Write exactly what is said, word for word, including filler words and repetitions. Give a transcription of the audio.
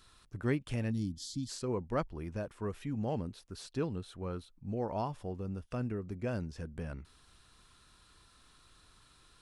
The great cannonade ceased so abruptly that for a few moments the stillness was more awful than the thunder of the guns had been.